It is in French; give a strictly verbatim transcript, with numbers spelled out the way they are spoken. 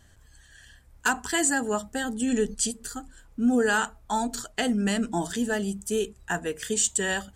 Après avoir perdu le titre, Moolah entre elle-même en rivalité avec Richter